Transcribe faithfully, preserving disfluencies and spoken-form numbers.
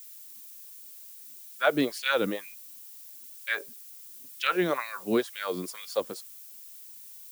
that being said, I mean, at, judging on our voicemails and some of the stuff is